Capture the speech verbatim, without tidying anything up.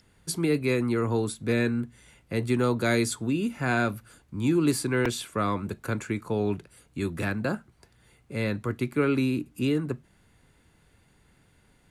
It's me again, your host Ben. And you know, guys, we have new listeners from the country called Uganda, and particularly in the